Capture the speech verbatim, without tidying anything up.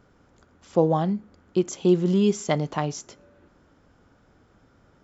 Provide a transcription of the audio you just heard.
For one it's heavily sanitised